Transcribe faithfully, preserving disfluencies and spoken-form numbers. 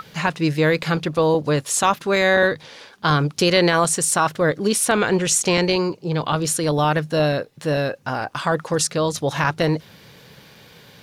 have to be very comfortable with software, um, data analysis software, at least some understanding. You know, obviously a lot of the, the uh, hardcore skills will happen